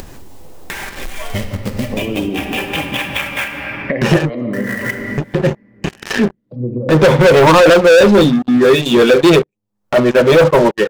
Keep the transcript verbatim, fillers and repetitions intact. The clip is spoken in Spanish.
Entonces venimos hablando de eso y, y, y yo les dije a mis amigos como que